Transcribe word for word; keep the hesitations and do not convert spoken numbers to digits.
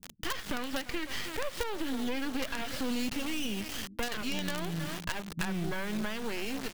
that sounds like a, that sounds a little bit absolute to me. But, you know, I've, I've learned my ways.